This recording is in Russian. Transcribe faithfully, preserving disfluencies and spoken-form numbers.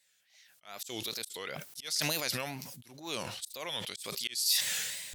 всю вот эту историю. Если мы возьмем другую сторону, то есть вот есть